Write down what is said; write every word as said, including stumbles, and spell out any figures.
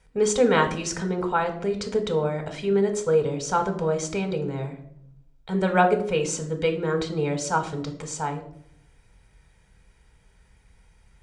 Mister Matthews, coming quietly to the door a few minutes later, saw the boy standing there, and the rugged face of the big mountaineer softened at the sight.